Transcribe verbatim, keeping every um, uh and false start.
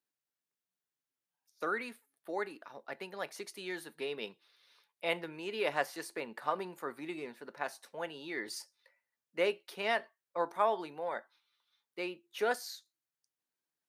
thirty, forty, oh, I think like sixty years of gaming. And the media has just been coming for video games for the past twenty years. They can't, or probably more. They just